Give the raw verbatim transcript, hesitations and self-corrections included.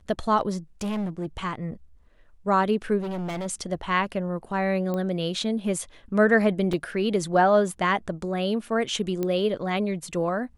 The plot was damnably patent. Roddy proving a menace to the pack and requiring elimination, his murder had been decreed, as well as that the blame for it should be laid at Lanyard's door.